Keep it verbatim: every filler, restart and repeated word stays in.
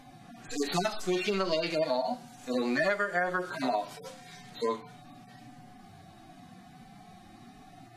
It's not squishing the leg at all. It will never ever come off. So